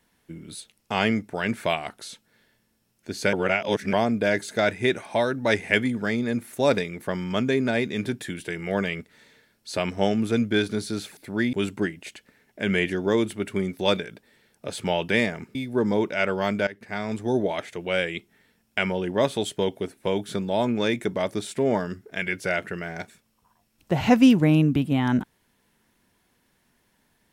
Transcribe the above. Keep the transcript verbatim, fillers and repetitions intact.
I'm Brent Fox. The Central Adirondacks got hit hard by heavy rain and flooding from Monday night into Tuesday morning. Some homes and businesses three was breached, and major roads between flooded. A small dam, remote Adirondack towns were washed away. Emily Russell spoke with folks in Long Lake about the storm and its aftermath. The heavy rain began